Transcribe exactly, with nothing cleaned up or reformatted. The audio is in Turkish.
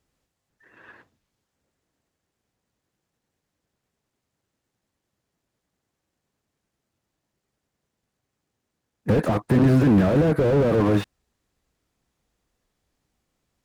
Evet, Akdeniz'de ne alaka abi araba?